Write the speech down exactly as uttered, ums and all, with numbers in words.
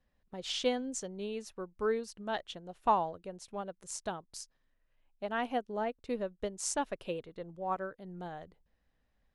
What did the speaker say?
My shins and knees were bruised much in the fall against one of the stumps, and I had like to have been suffocated in water and mud.